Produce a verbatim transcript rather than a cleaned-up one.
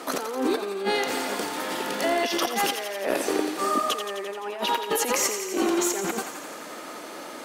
Je trouve que, que le langage politique, c'est un peu